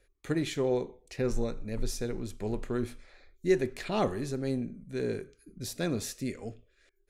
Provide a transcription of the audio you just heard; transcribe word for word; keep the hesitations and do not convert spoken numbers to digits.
Pretty sure Tesla never said it was bulletproof. Yeah, the car is. I mean, the, the stainless steel,